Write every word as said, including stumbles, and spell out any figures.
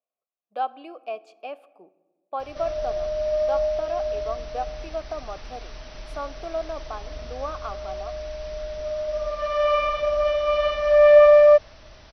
W H F କୁ ପରିବର୍ତ୍ତନ doctor ଏବଂ ବ୍ୟକ୍ତିଗତ ମଧ୍ୟରେ ସନ୍ତୁଳନ ପାଇଁ ନୂଆ ଆହ୍ୱାନ।